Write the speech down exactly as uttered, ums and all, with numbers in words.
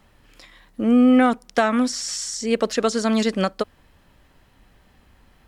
No, tam je potřeba se zaměřit na to,